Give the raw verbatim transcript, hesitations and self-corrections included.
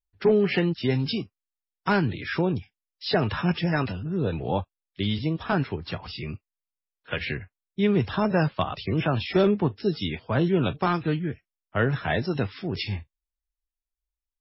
终身监禁。按理说你像他这样的恶魔理应判处绞刑，可是因为他在法庭上宣布自己怀孕了八个月，而孩子的父亲